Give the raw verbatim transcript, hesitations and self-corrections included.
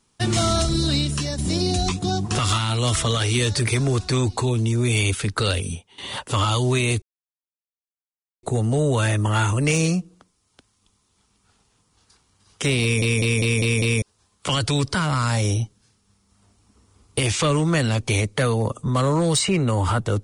Whakalo whalahia tu ke motu ko niwe whikai. Whakaue ko mua e mga honi. Ke whakatūtārai e wharumena ke he tau maroro sino hatau